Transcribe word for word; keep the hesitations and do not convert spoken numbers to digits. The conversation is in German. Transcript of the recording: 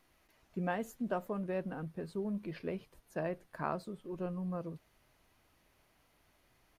Die meisten davon werden an Person, Geschlecht, Zeit, Kasus oder Numerus